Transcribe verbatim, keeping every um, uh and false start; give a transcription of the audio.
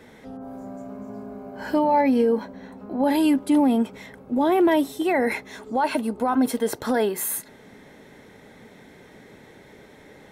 Who are you? What are you doing? Why am I here? Why have you brought me to this place?